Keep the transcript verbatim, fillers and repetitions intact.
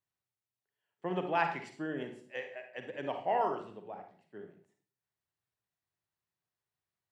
From the black experience and the horrors of the black experience.